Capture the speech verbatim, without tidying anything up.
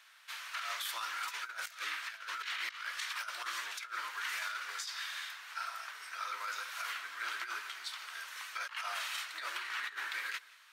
I was flying around a little bit. I thought you had a really good game. That one little turnover you had was, uh, you know, otherwise I, I would have been really, really pleased with it. But, uh, you know, we, we made a